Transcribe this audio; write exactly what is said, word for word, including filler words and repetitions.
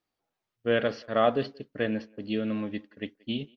Вираз радості при несподіваному відкритті